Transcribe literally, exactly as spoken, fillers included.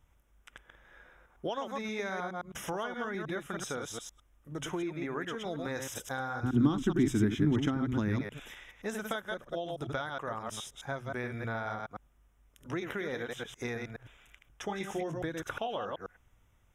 One of the uh, primary differences between the original Myth and the Masterpiece Edition, which I am playing, is the fact that all of the backgrounds have been uh, recreated in twenty-four bit color.